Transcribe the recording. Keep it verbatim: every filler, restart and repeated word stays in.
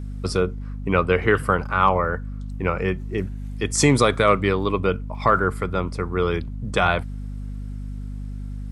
that, you know, they're here for an hour, you know, it, it, it seems like that would be a little bit harder for them to really dive